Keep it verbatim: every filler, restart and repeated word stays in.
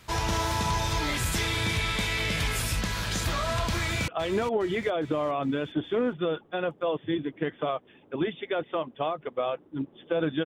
I know where you guys are on this. As soon as the N F L season kicks off, at least you got something to talk about instead of just